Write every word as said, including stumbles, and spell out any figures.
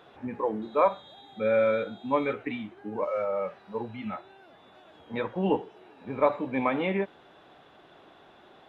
метро Удав, номер три у Рубина Меркулов в безрассудной манере